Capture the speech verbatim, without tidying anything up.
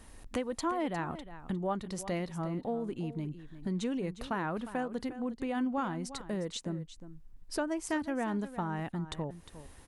They were tired out and wanted to stay at home all the evening, and Julia Cloud felt that it would be unwise to urge them. So they sat around the fire and talked.